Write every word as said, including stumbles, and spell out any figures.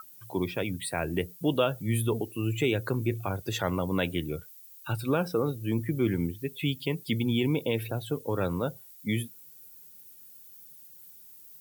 kuruşa yükseldi. Bu da yüzde otuz üçe yakın bir artış anlamına geliyor. Hatırlarsanız dünkü bölümümüzde TÜİK'in iki bin yirmi enflasyon oranını yüzde